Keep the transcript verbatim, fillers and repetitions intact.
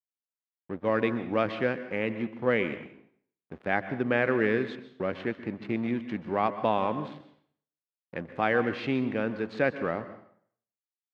regarding Russia and Ukraine. The fact of the matter is, Russia continues to drop bombs and fire machine guns, et cetera,